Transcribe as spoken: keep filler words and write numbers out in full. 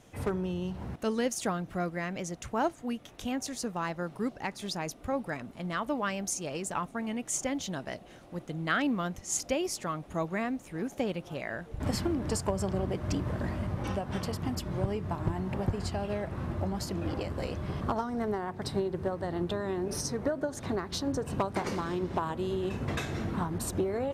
for me. The Livestrong program is a twelve-week cancer survivor group exercise program, and now the Y M C A is offering an extension of it with the nine-month Stay Strong program through ThedaCare. This one just goes a little bit deeper. The participants really bond with each other almost immediately. Allowing them that opportunity to build that endurance, to build those connections. It's about that mind, body, um, spirit.